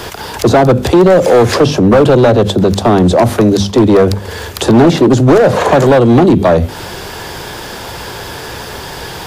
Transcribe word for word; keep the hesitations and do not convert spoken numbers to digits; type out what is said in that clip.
As either Peter or Tristram wrote a letter to the Times offering the studio to the nation. It was worth quite a lot of money by